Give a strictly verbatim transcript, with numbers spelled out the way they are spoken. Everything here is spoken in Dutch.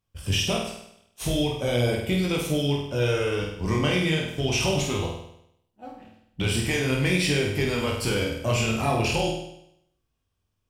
gestart voor uh, kinderen voor uh, Roemenië voor schoolspullen. Okay. Dus de kinderen, de meeste kinderen wat, uh, als ze een oude school